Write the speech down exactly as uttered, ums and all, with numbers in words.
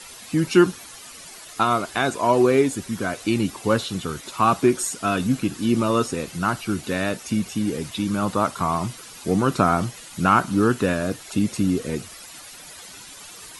future. Um, as always, if you got any questions or topics, uh, you can email us at notyourdadtt at gmail dot com. One more time, notyourdadtt at